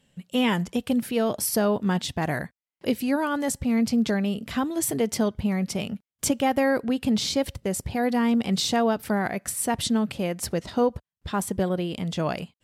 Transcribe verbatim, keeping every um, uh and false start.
And it can feel so much better. If you're on this parenting journey, come listen to Tilt Parenting. Together, we can shift this paradigm and show up for our exceptional kids with hope, possibility, and joy.